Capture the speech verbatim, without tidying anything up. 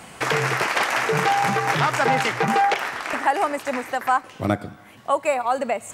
Hello, Mister Mustafa. Vanakkam. Okay, all the best.